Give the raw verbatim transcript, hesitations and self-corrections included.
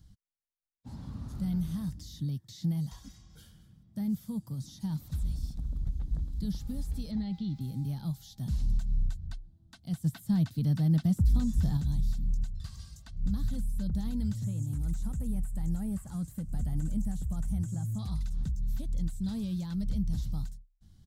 Dein Herz schlägt schneller. Dein Fokus schärft sich. Du spürst die Energie, die in dir aufsteigt. Es ist Zeit, wieder deine Bestform zu erreichen. Mach es zu deinem Training und shoppe jetzt dein neues Outfit bei deinem Intersport-Händler vor Ort. Fit ins neue Jahr mit Intersport.